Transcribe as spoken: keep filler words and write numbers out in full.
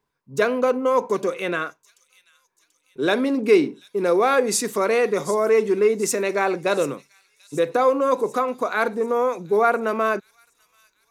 janganno koto ena Lamine Gueye ina wawi siforede hoorejo leydi Sénégal gadono nde tawno ko kanko ardino gouvernement